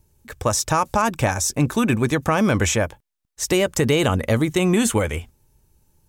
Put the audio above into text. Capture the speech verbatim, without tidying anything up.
plus top podcasts included with your Prime membership. Stay up to date on everything newsworthy.